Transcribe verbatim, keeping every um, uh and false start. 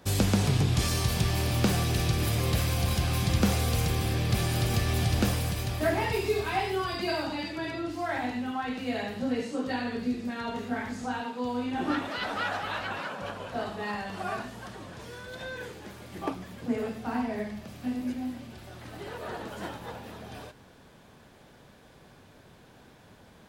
They're heavy too. I had no idea how heavy my boobs were. I had no idea until they slipped out of a dude's mouth and cracked his clavicle, you know? Felt bad. Play with fire.